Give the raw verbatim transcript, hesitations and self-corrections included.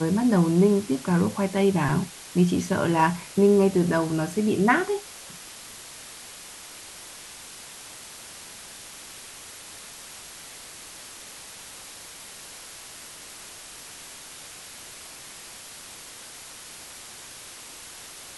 mới bắt đầu ninh tiếp cà rốt khoai tây vào, vì chị sợ là ninh ngay từ đầu nó sẽ bị nát ấy.